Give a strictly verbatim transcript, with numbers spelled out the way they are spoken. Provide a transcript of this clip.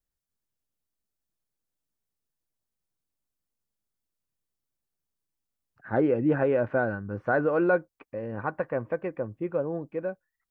حقيقة، دي حقيقة فعلا. بس عايز اقول لك، آه، حتى كان فاكر كان في قانون كده